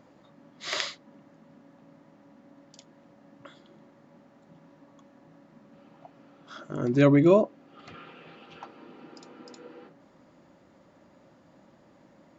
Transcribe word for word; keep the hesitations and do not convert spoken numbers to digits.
And there we go.